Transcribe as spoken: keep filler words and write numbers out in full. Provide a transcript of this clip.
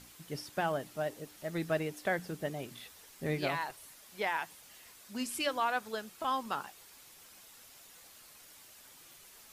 you spell it, but it, everybody, it starts with an H. There you go. Yes, yes. We see a lot of lymphoma.